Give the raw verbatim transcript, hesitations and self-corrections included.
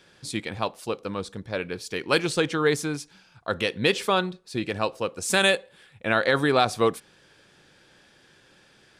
so you can help flip the most competitive state legislature races, our Get Mitch Fund, so you can help flip the Senate, and our Every Last Vote